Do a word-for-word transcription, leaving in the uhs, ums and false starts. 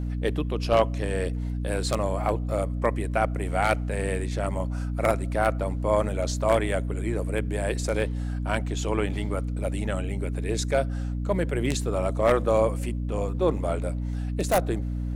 e tutto ciò che eh, sono uh, proprietà private, diciamo, radicata un po' nella storia, quello lì dovrebbe essere anche solo in lingua ladina o in lingua tedesca, come previsto dall'accordo Fitto-Dornwalder. È stato